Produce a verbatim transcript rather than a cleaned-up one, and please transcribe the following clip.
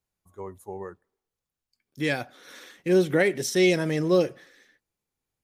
going forward. Yeah, it was great to see. And I mean, look,